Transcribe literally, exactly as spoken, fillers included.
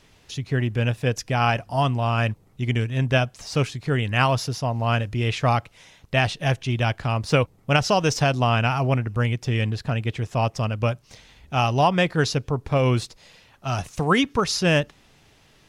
Security benefits guide online. You can do an in-depth Social Security analysis online at b a schrock dash f g dot com. So when I saw this headline, I wanted to bring it to you and just kind of get your thoughts on it. But uh, lawmakers have proposed uh, three percent